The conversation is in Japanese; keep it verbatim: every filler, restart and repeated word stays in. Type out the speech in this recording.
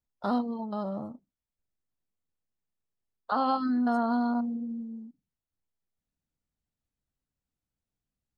ああ、ああ、